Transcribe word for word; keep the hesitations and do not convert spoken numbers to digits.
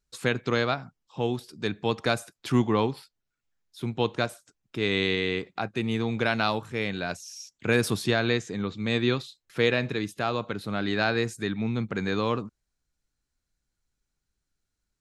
Fer Trueba, host del podcast True Growth. Es un podcast que ha tenido un gran auge en las redes sociales, en los medios. Fer ha entrevistado a personalidades del mundo emprendedor,